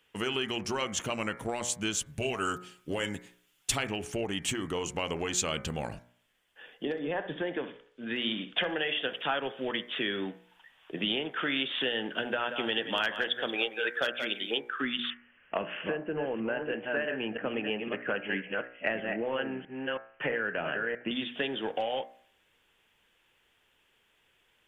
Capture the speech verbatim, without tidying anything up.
of illegal drugs coming across this border when Title forty-two goes by the wayside tomorrow? You know, you have to think of the termination of Title forty-two, the increase in undocumented migrants coming into the country, and the increase of fentanyl and methamphetamine coming into the country as one paradigm. These things were all